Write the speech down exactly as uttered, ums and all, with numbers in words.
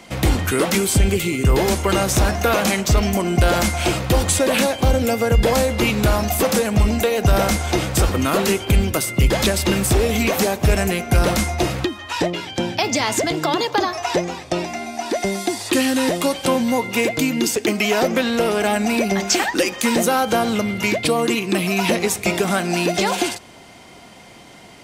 Introducing hero अपना साडा handsome मुंडा, boxer है और लवर बॉय भी नाम फतेह मुंडे दा। सपना लेकिन बस एक जैस्मिन से ही क्या करने का। ए जैस्मिन कौन है भला? कहने को तो मोगे की मिस इंडिया बिल्लो रानी, अच्छा? लेकिन ज्यादा लंबी चौड़ी नहीं है इसकी कहानी। क्यों?